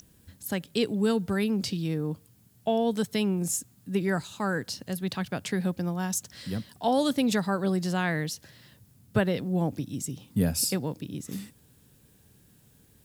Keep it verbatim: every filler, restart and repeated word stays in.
It's like it will bring to you all the things that your heart, as we talked about true hope in the last, yep. all the things your heart really desires, but it won't be easy. Yes. It won't be easy.